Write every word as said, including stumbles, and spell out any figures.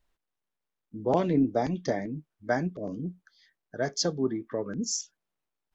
Born in Bang Tan, Ban Pong, Ratchaburi Province.